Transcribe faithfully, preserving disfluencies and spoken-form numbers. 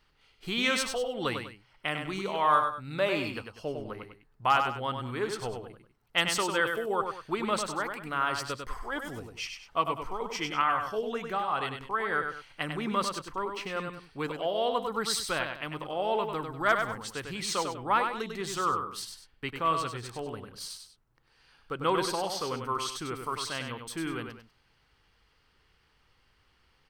He is holy, and we are made holy by the one who is holy. And so, therefore, we must recognize the privilege of approaching our holy God in prayer, and we must approach Him with all of the respect and with all of the reverence that He so rightly deserves because of His holiness. But notice also in verse two of First Samuel two, and